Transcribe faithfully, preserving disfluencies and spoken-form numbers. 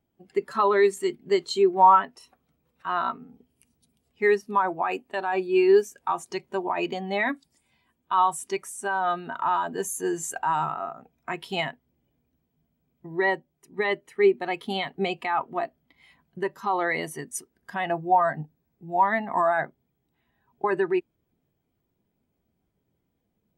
the colors that, that you want. Um, here's my white that I use. I'll stick the white in there. I'll stick some, uh, this is, uh, I can't, red, red three, but I can't make out what the color is. It's kind of worn, worn or, or the, re